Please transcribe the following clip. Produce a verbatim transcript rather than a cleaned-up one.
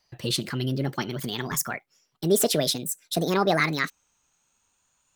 a patient coming into an appointment with an animal escort. In these situations, should the animal be allowed in the office?